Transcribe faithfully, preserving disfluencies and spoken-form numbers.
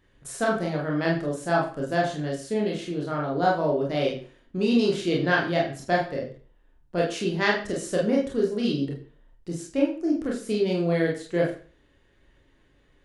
something of her mental self-possession as soon as she was on a level with a meaning she had not yet inspected. But she had to submit to his lead, distinctly perceiving where its drift